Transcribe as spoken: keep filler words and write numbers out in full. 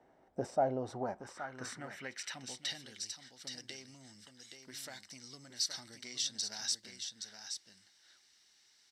The silos wept. The, silos the snowflakes wept. tumbled the snowflakes tenderly tumbled from, the day moon, from the day moon, refracting luminous refracting congregations luminous of aspen. Congregations of aspen.